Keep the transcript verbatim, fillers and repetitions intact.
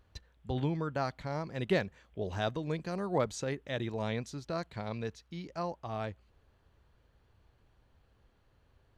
bloomer dot com. And again, we'll have the link on our website at eliances dot com. That's E L I